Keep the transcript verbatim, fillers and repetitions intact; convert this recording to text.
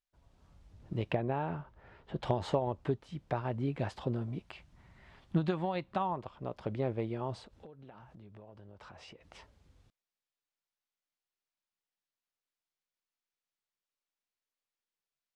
des canards se transforme en petit paradis gastronomique. Nous devons étendre notre bienveillance au-delà du bord de notre assiette.